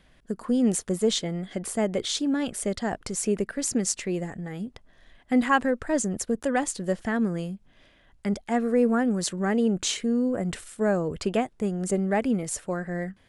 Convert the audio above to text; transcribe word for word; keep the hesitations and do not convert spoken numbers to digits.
The Queen's physician had said that she might sit up to see the Christmas tree that night and have her presents with the rest of the family, and everyone was running to and fro to get things in readiness for her.